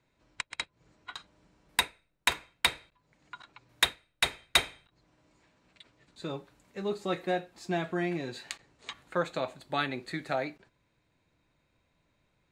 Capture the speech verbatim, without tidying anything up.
So it looks like that snap ring is, first off, it's binding too tight.